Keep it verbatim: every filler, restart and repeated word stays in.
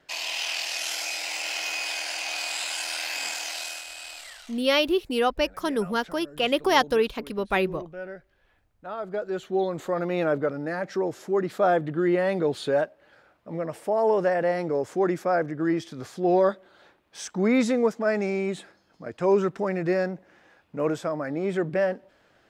ন্যায়াধীশ নিৰপেক্ষ নোহোৱাকৈ কেনেকৈ আঁতৰি থাকিব পাৰিব? Now I've got this wool in front of me and I've got a natural forty-five degree angle set. I'm going to follow that angle forty-five degrees to the floor, squeezing with my knees. My toes are pointed in. Notice how my knees are bent.